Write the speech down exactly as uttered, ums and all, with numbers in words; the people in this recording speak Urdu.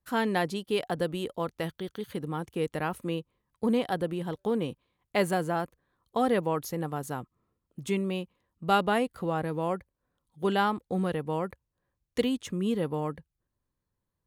خان ناجی کے ادبی اور تحقیقی خدمات کے اعتراف میں انہیں ادبی حلقوں نے اعزازات اور ایوارڈ سے نوازا جن میں بابائے کھوار ایوارڈ، غلام عمر ایوارڈ، تریچ میر ایوارڈ